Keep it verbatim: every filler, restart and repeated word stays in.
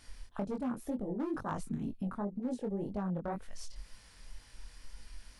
I did not sleep a wink last night and cried miserably down to breakfast.